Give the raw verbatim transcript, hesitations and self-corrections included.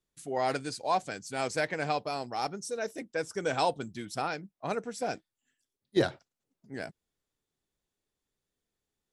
for out of this offense. Now, is that going to help Allen Robinson? I think that's going to help in due time. one hundred percent. Yeah. Yeah.